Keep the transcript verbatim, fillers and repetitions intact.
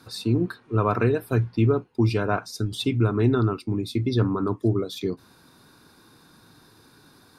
cinc, la barrera efectiva pujarà sensiblement en els municipis amb menor població.